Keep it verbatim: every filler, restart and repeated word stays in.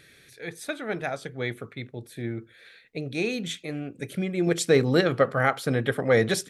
It's such a fantastic way for people to engage in the community in which they live, but perhaps in a different way. Just